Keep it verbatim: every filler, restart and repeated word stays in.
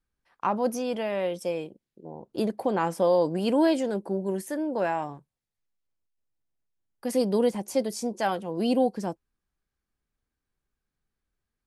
아버지를 이제 뭐 잃고 나서 위로해주는 곡으로 쓴 거야. 그래서 이 노래 자체도 진짜 좀 위로 그 자,